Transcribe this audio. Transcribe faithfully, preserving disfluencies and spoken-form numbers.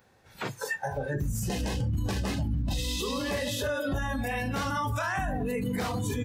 Tous les chemins mènent en enfer et quand tu